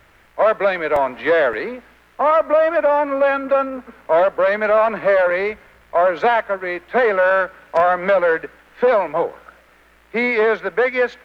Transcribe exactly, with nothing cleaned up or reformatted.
or blame it on Jerry, or blame it on Lyndon, or blame it on Harry, or Zachary Taylor, or Millard Fillmore. He is the biggest